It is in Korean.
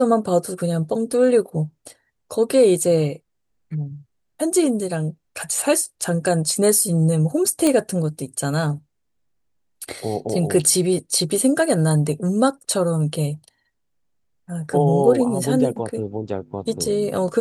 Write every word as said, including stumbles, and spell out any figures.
만 봐도 그냥 뻥 뚫리고, 거기에 이제, 음, 현지인들이랑 같이 살 수, 잠깐 지낼 수 있는 홈스테이 같은 것도 있잖아. 어, 지금 어, 그 어. 집이, 집이 생각이 안 나는데, 음막처럼 이렇게, 아, 그 어, 몽골인이 아, 뭔지 알 사는 것 그, 같아. 뭔지 알 것 같아. 있지. 어,